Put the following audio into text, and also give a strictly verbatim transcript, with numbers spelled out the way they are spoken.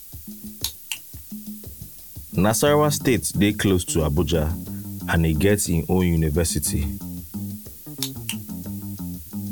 Nasarawa State dey close to Abuja and e get im own university.